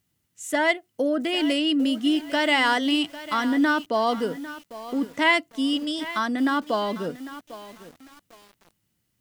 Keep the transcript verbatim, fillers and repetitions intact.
sir ओह्दे लेई मिगी घरै आह्‌लें आह्नना पौग उत्थै की निं आह्नना पौग